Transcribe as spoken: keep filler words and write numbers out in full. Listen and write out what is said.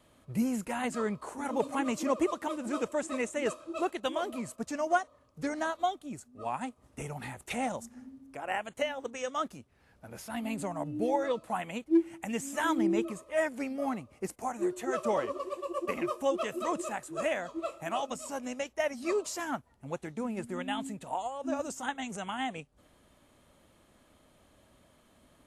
These guys are incredible primates. You know, people come to the zoo, the first thing they say is, look at the monkeys. But you know what? They're not monkeys. Why? They don't have tails. Gotta have a tail to be a monkey. Now, the Siamangs are an arboreal primate, and the sound they make is every morning. It's part of their territory. They inflate their throat sacs with air, and all of a sudden they make that huge sound. And what they're doing is they're announcing to all the other Siamangs in Miami,